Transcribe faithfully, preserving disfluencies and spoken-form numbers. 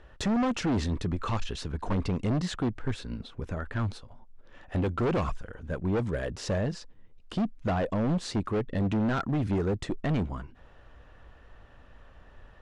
Too much reason to be cautious of acquainting indiscreet persons with our counsel. And a good author that we have read says, "Keep thy own secret and do not reveal it to anyone."